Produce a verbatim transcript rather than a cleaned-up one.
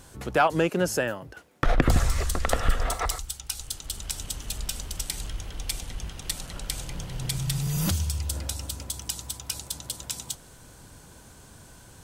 without making a sound.